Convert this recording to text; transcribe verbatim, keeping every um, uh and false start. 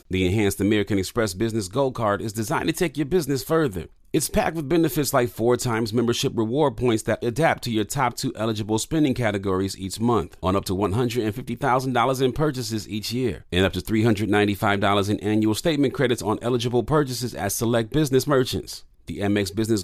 The Enhanced American Express Business Gold Card is designed to take your business further. It's packed with benefits like four times membership reward points that adapt to your top two eligible spending categories each month on up to one hundred fifty thousand dollars in purchases each year, and up to three hundred ninety-five dollars in annual statement credits on eligible purchases at select business merchants. The Amex Business